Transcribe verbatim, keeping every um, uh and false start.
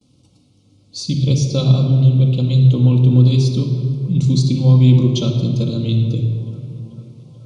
Si presta ad un invecchiamento molto modesto, in fusti nuovi e bruciati internamente.